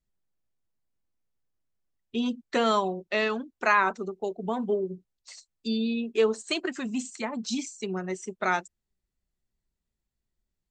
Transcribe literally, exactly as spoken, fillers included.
Então, é um prato do coco bambu. E eu sempre fui viciadíssima nesse prato.